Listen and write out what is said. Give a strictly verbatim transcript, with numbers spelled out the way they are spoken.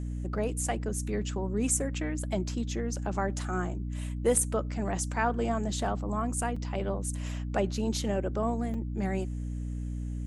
the great psycho-spiritual researchers and teachers of our time. This book can rest proudly on the shelf alongside titles by Jean Shinoda Bolen, Mary